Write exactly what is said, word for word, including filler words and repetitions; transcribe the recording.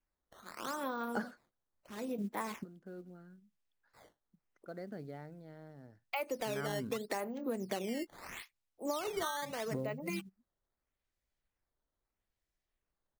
Thỏ. Thỏ gì ta? Bình thường mà. Có đến thời gian nha. Ê từ từ từ bình tĩnh bình tĩnh. Mới vô mà bình tĩnh đi.